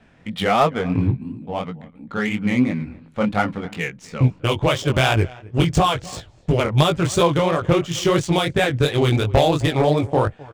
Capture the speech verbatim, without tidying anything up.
Good job, and we'll have a great evening and fun time for the kids. So no question about it. We talked, what, a month or so ago in our Coach's Choice, something like that, when the ball was getting rolling for